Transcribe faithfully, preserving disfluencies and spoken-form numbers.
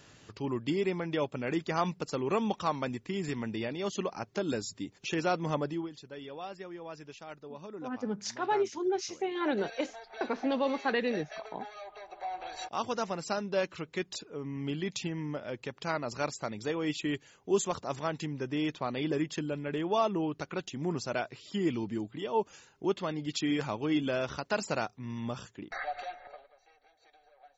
ټولو ډېرې منډې او په نړۍ کې هم په څلورم مقام باندې تیزې منډې یعنې یو سلو اتلس دي. شهزاد محمدي ویل چې دا یوازې او یوازې د شاټ د وهلو لپاره. でも近場にそんな視線あるの。え、とかスノボもされるんですか？اخو د افغانستان د کرکټ ملي ټیم کپټان اصغر ستانکزی وایي چې اوس وخت افغان ټیم د دې توانایي لري چې له نړیوالو تکړه ټیمونو سره ښې لوبې وکړي او وتوانېږي چې هغوی له خطر سره مخ کړي.